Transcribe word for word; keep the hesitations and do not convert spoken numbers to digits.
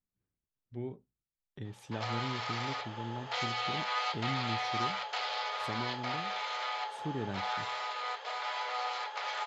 Bu e, silahların yapımında kullanılan çeliklerin en meşhuru zamanında Suriye'den çıkmış.